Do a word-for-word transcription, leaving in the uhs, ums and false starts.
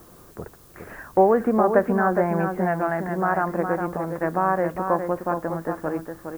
O ultimă pe final de emisiune, doamne primar, am pregătit o întrebare. Știu că au fost foarte multe solicitări